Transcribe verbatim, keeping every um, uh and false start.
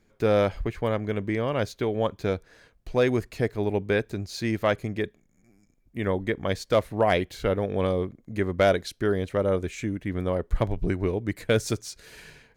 uh, which one I'm going to be on. I still want to play with Kik a little bit and see if I can get, you know, get my stuff right. I don't want to give a bad experience right out of the chute, even though I probably will, because it's